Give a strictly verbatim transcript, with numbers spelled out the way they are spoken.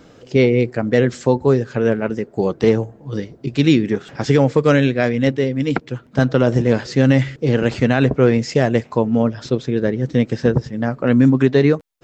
que cambiar el foco y dejar de hablar de cuoteo o de equilibrios. Así como fue con el gabinete de ministros, tanto las delegaciones eh, regionales, provinciales, como las subsecretarías tienen que ser designadas con el mismo criterio